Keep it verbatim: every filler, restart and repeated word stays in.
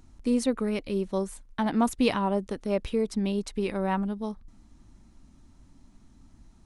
These are great evils, and it must be added that they appear to me to be irremediable.